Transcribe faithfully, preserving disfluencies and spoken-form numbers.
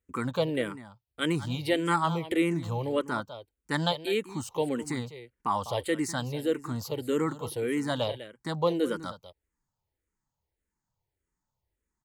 गणकन्या आनी ही जेन्ना आमी ट्रेन घेवन वतात तेन्ना एक हुस्को म्हणजे पावसाच्या दिसांनी जर खंयसर दरड कोसळ्ळी जाल्यार तें बंद जाता.